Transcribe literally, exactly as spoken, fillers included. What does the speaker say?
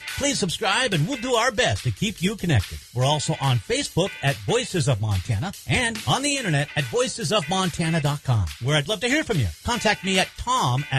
Please subscribe, and we'll do our best to keep you connected. We're also on Facebook at Voices of Montana and on the internet at voices of montana dot com, where I'd love to hear from you. Contact me at tom at